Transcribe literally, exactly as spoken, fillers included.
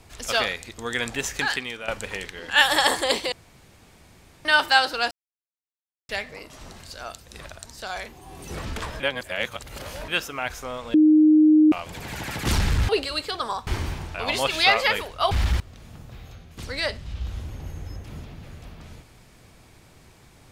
So, okay, we're gonna discontinue that behavior. I don't know if that was what I was checking. So, yeah. Sorry. Just an accidentally. We we killed them all. I we just we shot, like... to, oh, we're good.